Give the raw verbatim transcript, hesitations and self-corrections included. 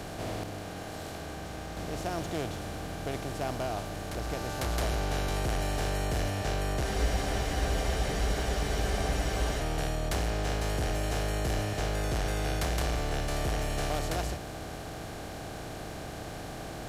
It sounds good, but it can sound better. Let's get this one started. Right, so that's it.